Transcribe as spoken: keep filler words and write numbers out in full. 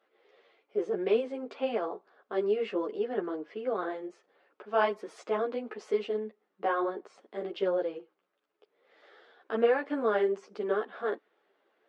His amazing tail, unusual even among felines, provides astounding precision, balance, and agility. American lions do not hunt.